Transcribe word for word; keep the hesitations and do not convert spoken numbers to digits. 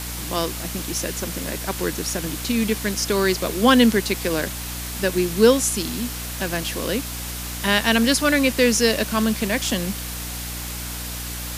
well, I think you said something like upwards of seventy-two different stories, but one in particular that we will see eventually. Uh, and I'm just wondering if there's a, a common connection